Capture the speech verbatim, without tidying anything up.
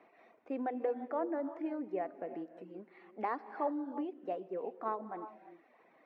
thì mình đừng có nên thiêu dệt và bị chuyện đã không biết dạy dỗ con mình.